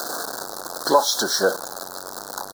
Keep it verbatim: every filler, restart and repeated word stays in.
Gloucestershire.